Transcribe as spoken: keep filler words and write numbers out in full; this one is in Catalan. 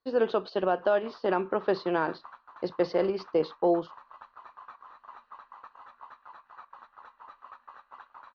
Els membres dels observatoris seran professionals, especialistes o usuaris.